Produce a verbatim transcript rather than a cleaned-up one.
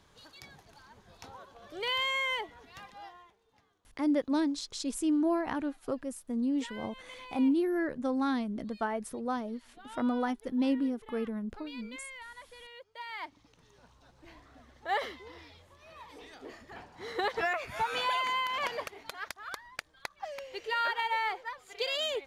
And at lunch, she seemed more out of focus than usual, and nearer the line that divides life from a life that may be of greater importance. Kom igen! Du klarar det! Skrik!